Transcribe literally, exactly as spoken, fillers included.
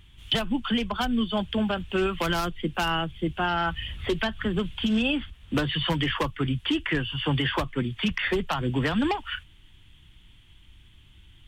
J'avoue que les bras nous en tombent un peu. Voilà, c'est pas, c'est pas, c'est pas très optimiste. Ben, ce sont des choix politiques. Ce sont des choix politiques faits par le gouvernement.